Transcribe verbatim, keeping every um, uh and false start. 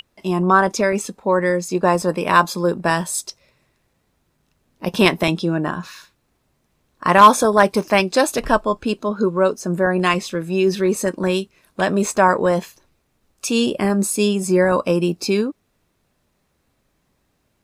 and monetary supporters. You guys are the absolute best. I can't thank you enough. I'd also like to thank just a couple people who wrote some very nice reviews recently. Let me start with T M C zero eight two,